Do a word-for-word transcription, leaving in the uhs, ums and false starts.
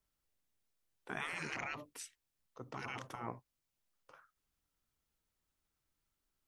قربت. كنت قربت اهو.